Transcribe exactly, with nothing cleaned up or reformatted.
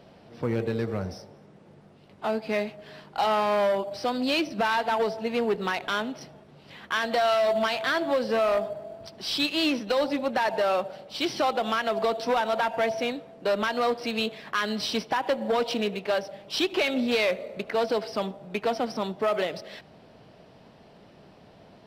for your deliverance? Okay. Uh, some years back, I was living with my aunt, and uh, my aunt was, uh, she is those people that uh, she saw the man of God through another person, the Manuel T V, and she started watching it because she came here because of some because of some problems.